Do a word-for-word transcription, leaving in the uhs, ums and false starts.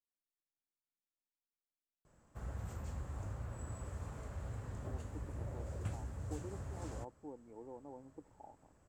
我这个需要我要做牛肉，那我就不炒了。